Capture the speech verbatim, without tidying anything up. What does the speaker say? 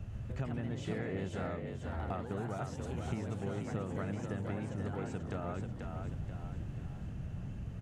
Coming in this year is uh, uh, Billy West. He's the voice of Ren and Stimpy. He's the voice of Doug.